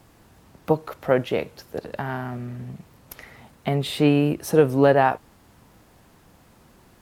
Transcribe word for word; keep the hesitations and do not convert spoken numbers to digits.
book project that, um, and she sort of led up